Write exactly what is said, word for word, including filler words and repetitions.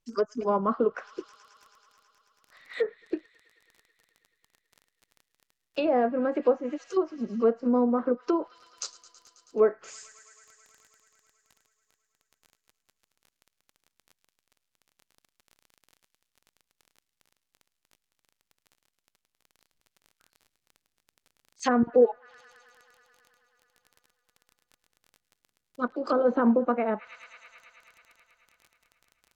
Buat semua makhluk. Iya, afirmasi positif tuh buat semua makhluk tuh works. Sampo. Aku kalau sampo pakai apa?